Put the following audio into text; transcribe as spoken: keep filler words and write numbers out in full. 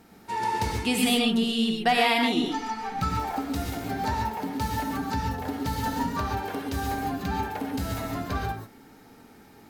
گزنگی بياني.